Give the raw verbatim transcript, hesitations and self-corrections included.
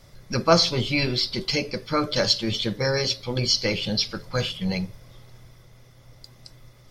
The bus was used to take the protesters to various police stations for questioning.